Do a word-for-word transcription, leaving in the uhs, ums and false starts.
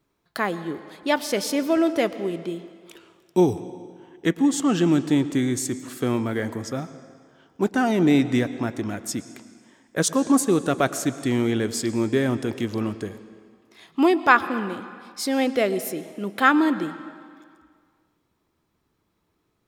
Caillou, y a cherché volontaire pour aider. Oh, et pour ça, je m'étais intéressé pour faire un bagage comme ça. Moi, t'ai aimé aider avec mathématiques. Est-ce que vous pensez que vous avez accepté un élève secondaire en tant que volontaire? Moi, pas connais. Si vous êtes intéressé, nous commandez.